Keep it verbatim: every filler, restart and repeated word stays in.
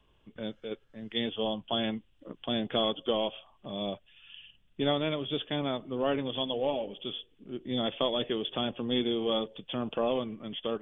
at, at, in Gainesville and playing playing college golf. Uh, you know, and then it was just kind of the writing was on the wall. It was just, you know, I felt like it was time for me to uh, to turn pro and, and start